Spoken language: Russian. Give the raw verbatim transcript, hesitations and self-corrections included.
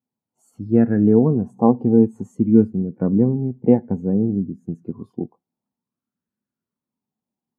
Сьерра-Леоне сталкивается с серьезными проблемами при оказании медицинских услуг.